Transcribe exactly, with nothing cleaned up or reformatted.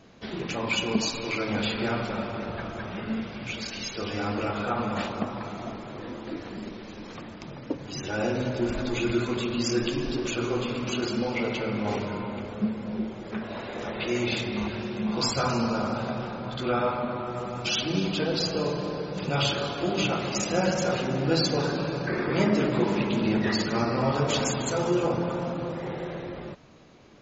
począwszy od stworzenia świata, przez historię Abrahama, Izraelitów, którzy wychodzili z Egiptu, przechodzili przez Morze Czerwone. Ta pieśń, hosanna, która brzmi często w naszych uszach i sercach i umysłach nie tylko w Wigilię Paschalną, ale przez cały rok.